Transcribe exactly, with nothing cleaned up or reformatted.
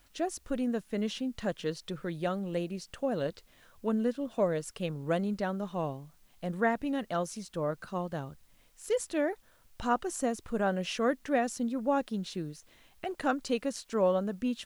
just putting the finishing touches to her young lady's toilet when little Horace came running down the hall, and rapping on Elsie's door called out, "Sister, Papa says put on a short dress and your walking shoes, and come take a stroll on the beach